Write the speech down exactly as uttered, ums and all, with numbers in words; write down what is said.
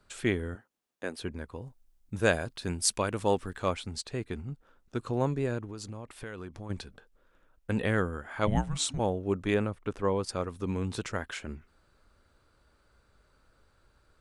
Fear, answered Nickel, that, in spite of all precautions taken, the Columbiad was not fairly pointed. An error, however small, would be enough to throw us out of the moon's attraction.